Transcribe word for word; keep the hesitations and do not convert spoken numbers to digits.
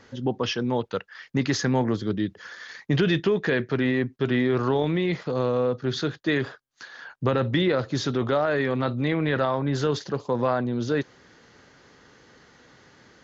bo pa še noter. Nekaj se je moglo zgoditi. In tudi tukaj pri, pri Romih, pri vseh teh barabijah, ki se dogajajo na dnevni ravni za ustrahovanjem, za